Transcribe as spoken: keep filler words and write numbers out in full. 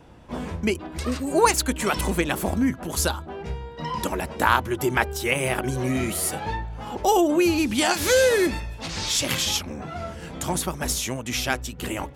Mais où est-ce que tu as trouvé la formule pour ça? Dans la table des matières, Minus. Oh oui, bien vu! Cherchons. Transformation du chat tigré en